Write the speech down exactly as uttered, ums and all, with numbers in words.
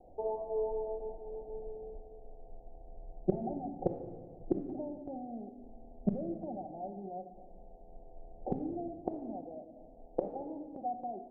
まもなくいち号線に電車が参ります。黄色い線までお下がりください。